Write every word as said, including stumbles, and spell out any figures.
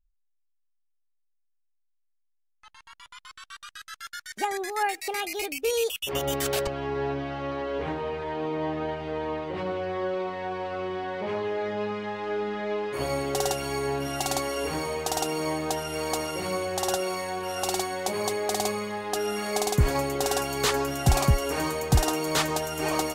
Young Ward, can I get a beat?